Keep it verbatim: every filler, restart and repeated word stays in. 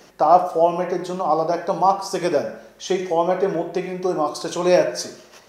তার ফরম্যাটের জন্য আলাদা একটা মার্কস থেকে দেন, সেই ফরম্যাটের মধ্যে কিন্তু ওই মার্কসটা চলে যাচ্ছে।